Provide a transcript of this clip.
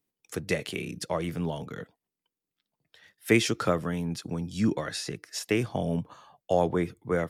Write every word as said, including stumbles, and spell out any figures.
for decades or even longer. Facial coverings when you are sick. Stay home or wear